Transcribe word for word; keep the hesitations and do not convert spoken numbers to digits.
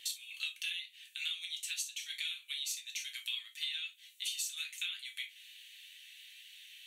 small update. And now when you test the trigger, when you see the trigger bar appear, if you select that, you'll be